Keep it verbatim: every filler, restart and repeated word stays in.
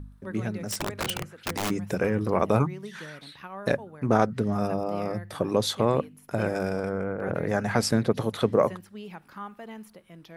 بيها الناس اللي بتشرح دي الدراية اللي بعدها. آه، بعد ما تخلصها آه، يعني حاسس ان انت تاخد خبرة اكتر